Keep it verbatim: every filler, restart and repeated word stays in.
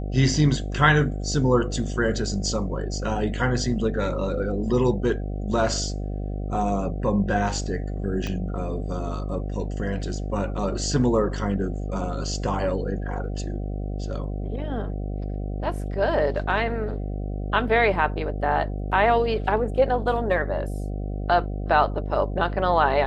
he seems kind of similar to Francis in some ways. Uh, he kind of seems like a, a, a little bit less uh, bombastic version of, uh, of Pope Francis, but a similar kind of uh, style and attitude. So yeah, that's good. I'm I'm very happy with that. I always I was getting a little nervous about the Pope, not gonna lie.